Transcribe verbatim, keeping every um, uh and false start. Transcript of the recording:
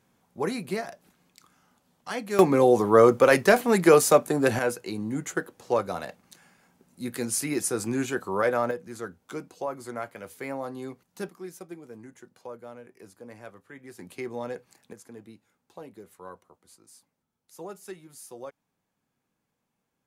What do you get? I go middle of the road, but I definitely go something that has a Neutrik plug on it. You can see it says Neutrik right on it. These are good plugs. They're not going to fail on you. Typically, something with a Neutrik plug on it is going to have a pretty decent cable on it, and it's going to be plenty good for our purposes. So let's say you've selected